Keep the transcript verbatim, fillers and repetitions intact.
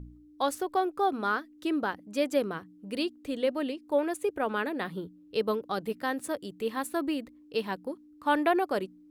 ଅଶୋକଙ୍କ ମାଆ କିମ୍ବା ଜେଜେମାଆ ଗ୍ରୀକ୍ ଥିଲେ ବୋଲି କୌଣସି ପ୍ରମାଣ ନାହିଁ ଏବଂ ଅଧିକାଂଶ ଇତିହାସବିଦ୍ ଏହାକୁ ଖଣ୍ଡନ କରି ।